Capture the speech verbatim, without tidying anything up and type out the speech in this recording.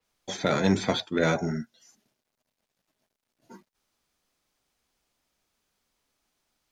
vereinfacht werden.